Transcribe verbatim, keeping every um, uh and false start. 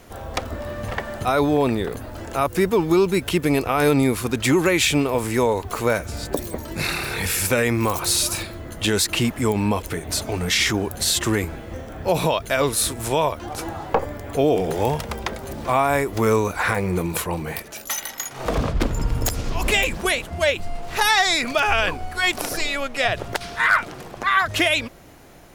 I warn you, our people will be keeping an eye on you for the duration of your quest. If they must, just keep your Muppets on a short string. Or else what? Or I will hang them from it. Okay, wait, wait! Hey, man! Great to see you again! Ah! Okay!